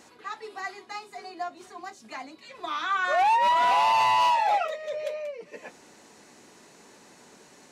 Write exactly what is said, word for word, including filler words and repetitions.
Happy Valentine's and I love you so much. Galing kay Mars!